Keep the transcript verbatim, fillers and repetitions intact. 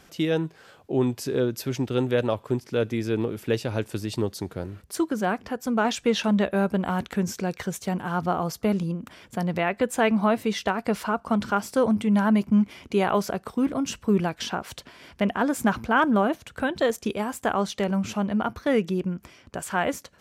und äh, zwischendrin werden auch Künstler diese Fläche halt für sich nutzen können. Zugesagt hat zum Beispiel schon der Urban Art Künstler Christian Awe aus Berlin. Seine Werke zeigen häufig starke Farbkontraste und Dynamiken, die er aus Acryl und Sprühlack schafft. Wenn alles nach Plan läuft, könnte es die erste Ausstellung schon im April geben. Das heißt,